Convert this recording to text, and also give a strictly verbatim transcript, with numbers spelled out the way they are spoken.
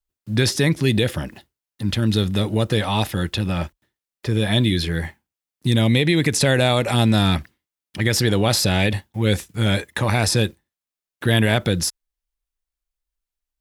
distinctly different in terms of the what they offer to the to the end user. You know, maybe we could start out on the, I guess it'd be the west side with uh, Cohasset, Grand Rapids.